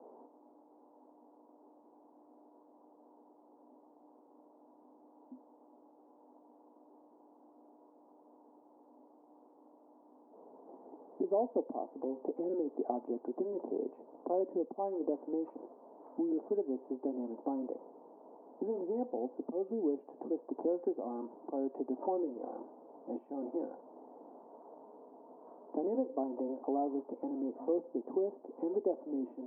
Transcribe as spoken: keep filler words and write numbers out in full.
It is also possible to animate the object within the cage prior to applying the deformation. We refer to this as dynamic binding. As an example, suppose we wish to twist the character's arm prior to deforming the arm, as shown here. Dynamic binding allows us to animate both the twist and the deformation